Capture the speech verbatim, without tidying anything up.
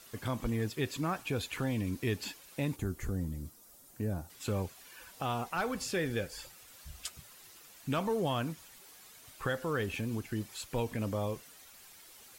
the company is. It's not just training, it's enter training. Yeah. So uh, I would say this. Number one, preparation, which we've spoken about